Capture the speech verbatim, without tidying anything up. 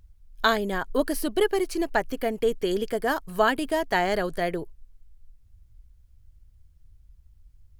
ఆయన ఒక శుభ్రపరచిన పత్తి కంటే తేలికగా వాడిగా తయారవుతాడు.